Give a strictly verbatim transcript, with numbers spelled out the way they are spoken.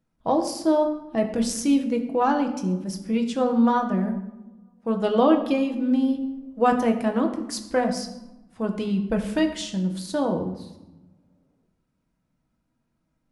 Also, I perceive the quality of a spiritual mother, for the Lord gave me what I cannot express for the perfection of souls.